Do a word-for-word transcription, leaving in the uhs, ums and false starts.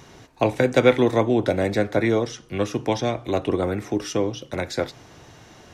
El fet d'haver-lo rebut en anys anteriors no suposa l'atorgament forçós en exercici.